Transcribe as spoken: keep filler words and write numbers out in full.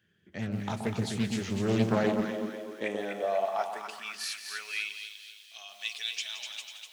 and I think his future's really bright, and uh, I think he's